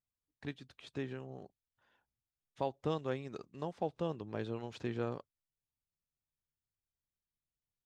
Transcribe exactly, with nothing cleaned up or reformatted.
acredito que estejam faltando ainda, não faltando, mas eu não esteja